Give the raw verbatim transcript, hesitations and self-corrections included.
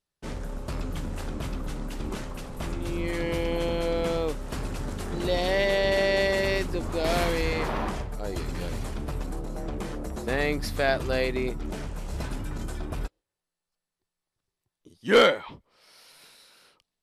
You Blades of glory. Oh, yeah, yeah. Thanks, fat lady. Yeah.